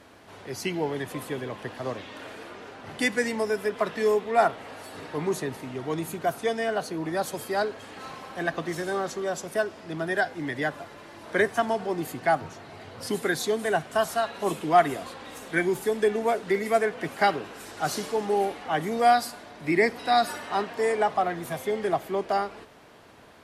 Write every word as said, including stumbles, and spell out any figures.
exiguo beneficio de los pescadores. ¿Qué pedimos desde el Partido Popular? Pues muy sencillo, bonificaciones a la seguridad social, en las cotizaciones de la seguridad social de manera inmediata, préstamos bonificados, supresión de las tasas portuarias, reducción del I V A del pescado, así como ayudas directas ante la paralización de la flota